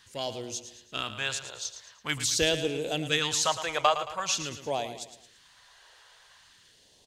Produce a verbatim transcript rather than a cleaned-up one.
Father's uh, business. We've said that it unveils something about the person of Christ.